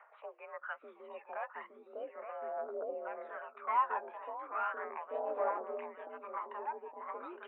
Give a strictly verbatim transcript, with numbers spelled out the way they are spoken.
C'est une démocratie du peuple sur un territoire, un territoire avec des départements.